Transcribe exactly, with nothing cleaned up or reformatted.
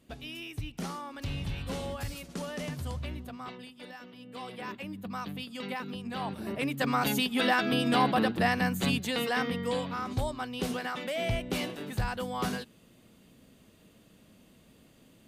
But easy come and easy go, and it wouldn't. So anytime I bleed, you let me go. Yeah, anytime I feel, you got me, no. Anytime I see, you let me know. But the plan and see, just let me go. I'm on my knees when I'm begging, cause I don't wanna